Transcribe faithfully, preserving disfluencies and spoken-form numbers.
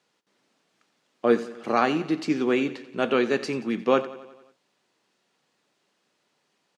Oedd rhaid i ti ddweud nad oeddet ti'n gwybod?